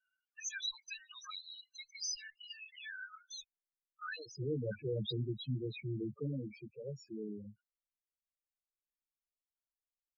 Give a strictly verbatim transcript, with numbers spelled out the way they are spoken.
C'est vrai, bah, en termes d'optimisation des camps, et cetera, c'est...